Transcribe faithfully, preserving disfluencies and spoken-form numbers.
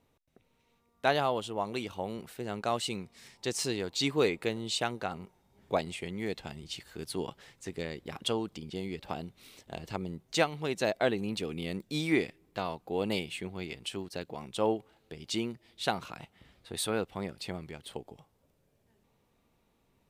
大家好，我是王力宏，非常高兴这次有机会跟香港管弦乐团一起合作，这个亚洲顶尖乐团，呃，他们将会在二零零九年一月到国内巡回演出，在广州、北京、上海，所以所有的朋友千万不要错过。